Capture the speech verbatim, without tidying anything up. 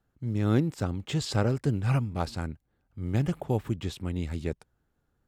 میٲنۍ ژم چھِ سرل تہٕ نرم باسان ، مے٘ نہٕ خوفٕچ جسمٲنی حیت ۔